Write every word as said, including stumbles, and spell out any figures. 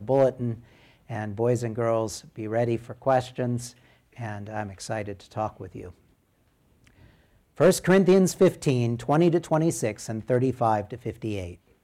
bulletin. And boys and girls, be ready for questions, and I'm excited to talk with you. First Corinthians fifteen, twenty to twenty-six, and thirty-five to fifty-eight.